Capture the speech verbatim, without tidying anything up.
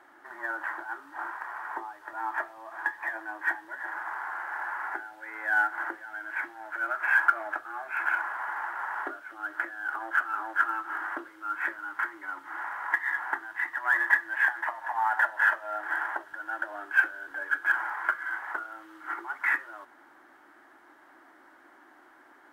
Any other friends, like Valpo and November. And we, uh, we are in a small village called Aalst. That's like uh, Alpha, Alpha, Lima, Sierra, Tango. And that's situated in the central part of, uh, of the Netherlands, uh, David. Um, Mike Zero.